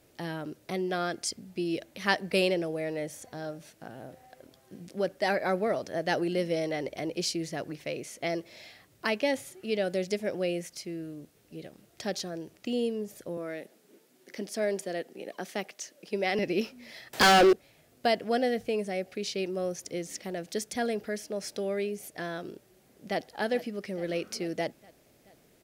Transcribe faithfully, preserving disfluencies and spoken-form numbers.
um, and not be ha gain an awareness of uh, what our, our world uh, that we live in and, and issues that we face. And I guess, you know, there's different ways to, you know, touch on themes or concerns that, you know, affect humanity. Um, but one of the things I appreciate most is kind of just telling personal stories um, that other people can relate to, that